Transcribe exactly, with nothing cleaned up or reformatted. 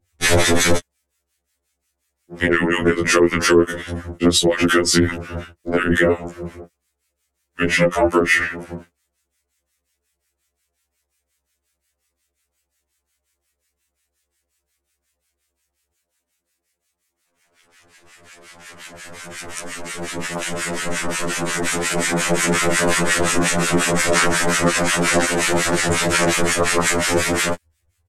You know we'll get the truck with the truck. Just watch a cutscene. There you go. Mission accomplished.